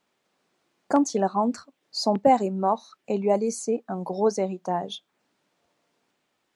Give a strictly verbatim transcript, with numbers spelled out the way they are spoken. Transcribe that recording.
Quand il rentre, son père est mort et lui a laissé un gros héritage.